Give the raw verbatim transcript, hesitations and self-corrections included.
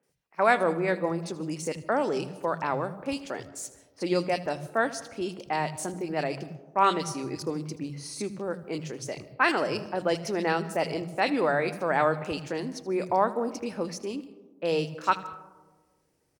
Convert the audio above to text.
However, we are going to release it early for our patrons. So you'll get the first peek at something that I can promise you is going to be super interesting. Finally, I'd like to announce that in February for our patrons, we are going to be hosting a cocktail